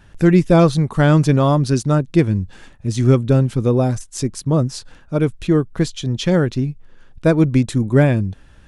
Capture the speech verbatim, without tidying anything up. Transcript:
Thirty thousand crowns in alms is not given, as you have done for the last six months, out of pure Christian charity. That would be too grand.